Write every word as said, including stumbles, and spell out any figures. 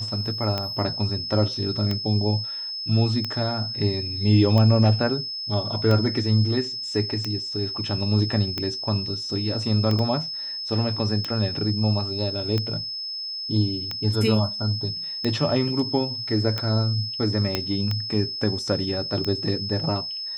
bastante para, para concentrarse. Yo también pongo música en mi idioma no natal. A a pesar de que sea inglés, sé que si estoy escuchando música en inglés cuando estoy haciendo algo más, solo me concentro en el ritmo más allá de la letra. Y, y eso ayuda Sí. bastante. De hecho, hay un grupo que es de acá, pues de Medellín, que te gustaría tal vez de, de rap.